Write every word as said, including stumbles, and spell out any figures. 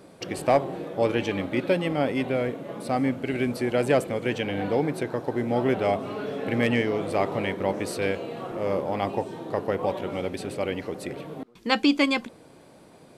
stav o određenim pitanjima i da sami privrednici razjasne određene nedoumice kako bi mogli da primjenjuju zakone i propise onako kako je potrebno da bi se ostvario njihov cilj. Na pitanja